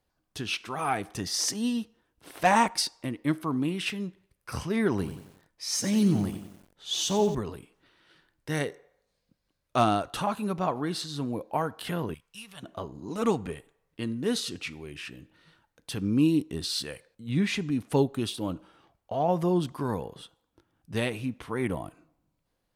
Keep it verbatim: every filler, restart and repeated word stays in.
to strive to see facts and information clearly, sanely, soberly. That uh, talking about racism with R. Kelly, even a little bit in this situation, to me is sick. You should be focused on all those girls that he preyed on.